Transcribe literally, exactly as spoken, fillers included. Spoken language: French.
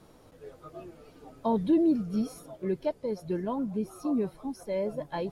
En deux mille dix, le CAPES de langue des signes française a été